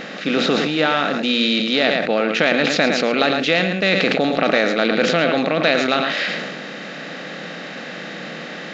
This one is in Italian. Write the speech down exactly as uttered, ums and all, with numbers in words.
filosofia di, di Apple, cioè nel senso la gente che compra Tesla, le persone che comprano Tesla